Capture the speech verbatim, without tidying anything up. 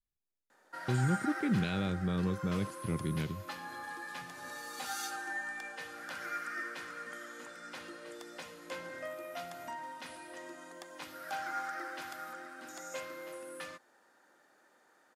Pues no creo que nada, nada más nada extraordinario.